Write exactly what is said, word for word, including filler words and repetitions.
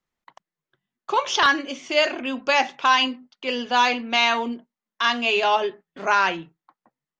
Cwm Llan Uthr rywbeth paent gulddail mewn angheuol rai.